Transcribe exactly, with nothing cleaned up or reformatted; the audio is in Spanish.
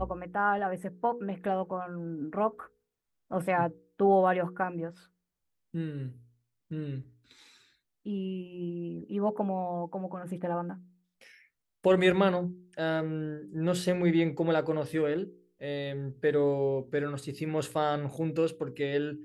con metal, a veces pop mezclado con rock. O sea, tuvo varios cambios. Mm, mm. ¿Y, y vos cómo, cómo conociste la banda? Por mi hermano. Um, no sé muy bien cómo la conoció él, eh, pero, pero nos hicimos fan juntos porque él